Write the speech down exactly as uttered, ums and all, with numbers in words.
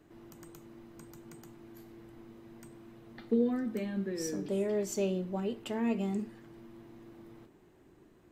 Four bamboo. So there is a white dragon.